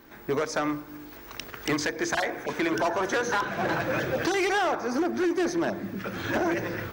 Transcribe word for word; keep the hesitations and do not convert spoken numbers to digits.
You got some insecticide for killing cockroaches? Take it out. Just look, drink this, man.